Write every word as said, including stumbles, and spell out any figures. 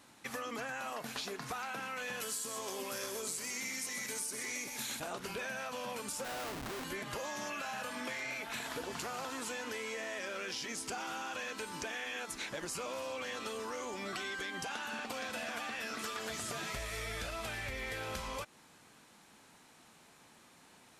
From hell, she'd fire in her soul. It was easy to see how the devil himself would be pulled out of me. There were drums in the air as she started to dance. Every soul in the room keeping time with their hands, and we sang.